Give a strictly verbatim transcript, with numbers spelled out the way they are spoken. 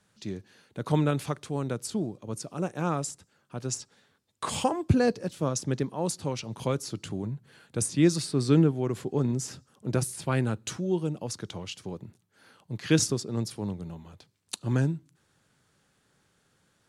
Da kommen dann Faktoren dazu. Aber zuallererst hat es komplett etwas mit dem Austausch am Kreuz zu tun, dass Jesus zur Sünde wurde für uns und dass zwei Naturen ausgetauscht wurden und Christus in uns Wohnung genommen hat. Amen.